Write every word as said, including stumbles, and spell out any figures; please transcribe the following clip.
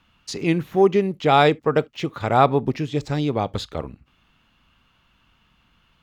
infusion چاے product چھ خراب، بہٕ چھس یژھان یہِ واپس کرُن